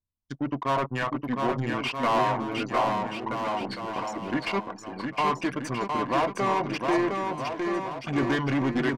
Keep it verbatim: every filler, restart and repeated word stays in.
които карат някакви годни неща, не знам как се наричат, кефят се на пледарка, въобще ядем риба директно